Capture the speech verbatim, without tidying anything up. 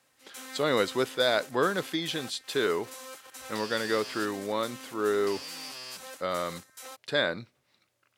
So anyways, with that, we're in Ephesians two, and we're going to go through one through um, ten.